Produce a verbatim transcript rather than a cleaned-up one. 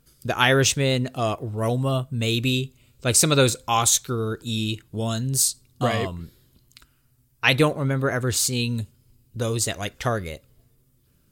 The Irishman, uh, Roma, maybe. Like some of those Oscar-y ones. Right. Um, I don't remember ever seeing those at like Target.